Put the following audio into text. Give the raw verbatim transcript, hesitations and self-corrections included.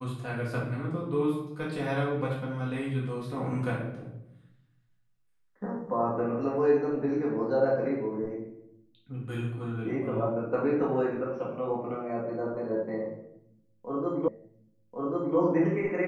घुसता है अगर सपने में, तो दोस्त का चेहरा वो बचपन वाले ही जो दोस्त है उनका रहता है। क्या बात है, मतलब वो एकदम दिल के बहुत ज्यादा करीब हो गए। बिल्कुल यही तो बिल्कुल। बात है, तभी तो वो एकदम सपनों वपनों में आते जाते रहते हैं। और जो लो- और जो लोग दिल के करीब